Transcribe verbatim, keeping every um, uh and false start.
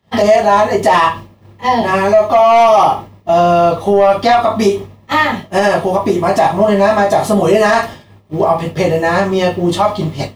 เต๊ะร้านไอจ่านะแล้วก็เอ่อครัวแก้วกะปิอ่าเออครัวกะปิมาจากโน่นเลยนะมาจากสมุยเลยนะกูเอาเผ็ดๆเลยนะเมียกูชอบกินเผ็ด